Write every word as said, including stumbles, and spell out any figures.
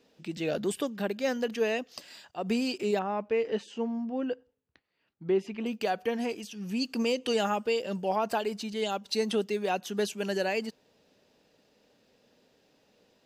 कीजिएगा। दोस्तों घर के अंदर जो है अभी यहाँ पे सुम्बुल बेसिकली कैप्टन है इस वीक में, तो यहाँ पे बहुत सारी चीजें यहाँ पे चेंज होती हुई आज सुबह सुबह नजर आई।